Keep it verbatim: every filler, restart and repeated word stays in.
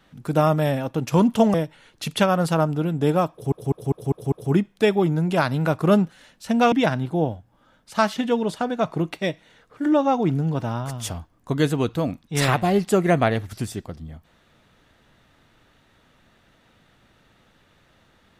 그 다음에 어떤 전통에 집착하는 사람들은 내가 고, 고, 고, 고, 고, 고립되고 있는 게 아닌가 그런 생각이 아니고 사실적으로 사회가 그렇게 흘러가고 있는 거다. 그렇죠. 거기에서 보통 예. 자발적이란 말에 붙을 수 있거든요.